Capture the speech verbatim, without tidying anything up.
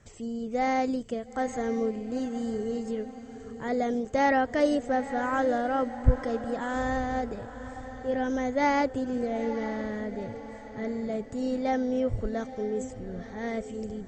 في ذلك قسم لذي هجر ألم تر كيف فعل ربك بعاد إرم ذات العماد التي لم يخلق مثلها في